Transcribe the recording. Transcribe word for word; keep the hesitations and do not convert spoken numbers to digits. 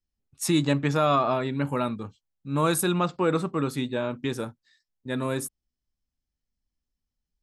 Sí, ya empieza a ir mejorando. No es el más poderoso, pero sí, ya empieza. Ya no es.